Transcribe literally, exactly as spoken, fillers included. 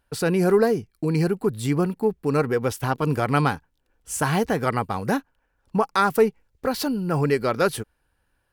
सनीहरूलाई उनीहरूको जीवनको पुनर्व्यवस्थापन गर्नमा सहायता गर्न पाउँदा म आफै प्रसन्न हुने गर्दछु।